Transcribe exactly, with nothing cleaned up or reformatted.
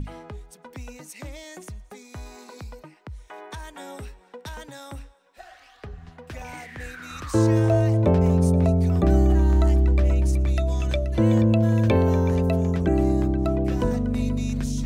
to be his hands and feet. I know, I know, God made me to shine, makes me come alive, makes me wanna live my life.